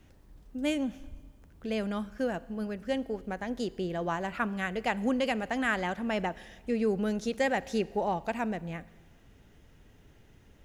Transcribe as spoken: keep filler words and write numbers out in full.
ไม่เร็วเนาะคือแบบมึงเป็นเพื่อนกูมาตั้งกี่ปีแล้ววะแล้วทำงานด้วยกันหุ้นด้วยกันมาตั้งนานแล้วทำไมแบบอยู่ๆมึงคิดจะแบบถีบกูออกก็ทำแบบเนี้ย